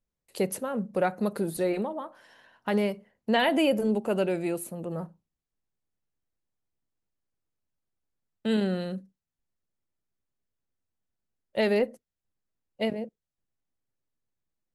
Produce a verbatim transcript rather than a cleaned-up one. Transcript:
Tüketmem. Bırakmak üzereyim ama hani nerede yedin bu kadar övüyorsun bunu? Hmm, evet, evet.